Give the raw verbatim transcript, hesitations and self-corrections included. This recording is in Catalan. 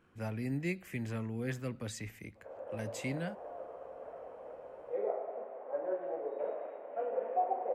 De l'Índic fins a l'oest del Pacífic, la Xina